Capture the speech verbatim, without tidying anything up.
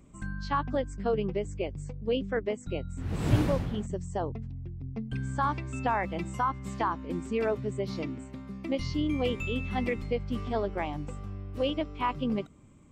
Chocolates coating biscuits, wafer biscuits, single piece of soap. Soft start and soft stop in zero positions. Machine weight eight hundred fifty kilograms. Weight of packing material